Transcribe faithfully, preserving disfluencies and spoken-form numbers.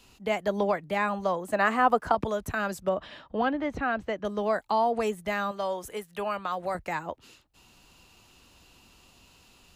that the Lord downloads. And I have a couple of times, but one of the times that the Lord always downloads is during my workout.